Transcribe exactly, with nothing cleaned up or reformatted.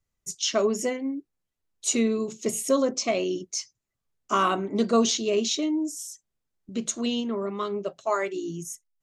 chosen to facilitate um, negotiations between or among the parties